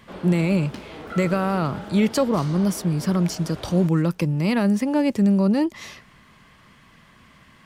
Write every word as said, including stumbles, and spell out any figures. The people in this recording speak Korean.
네. '내가 일적으로 안 만났으면 이 사람 진짜 더 몰랐겠네.'라는 생각이 드는 거는